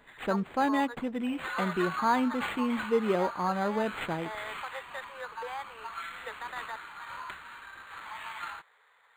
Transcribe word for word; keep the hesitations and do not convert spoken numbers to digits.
some fun activities, and behind-the-scenes video on our website.